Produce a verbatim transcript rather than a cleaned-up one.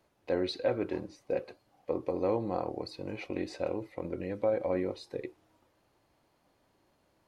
There is evidence that Balbaloma was initially settled from the nearby Oyo State.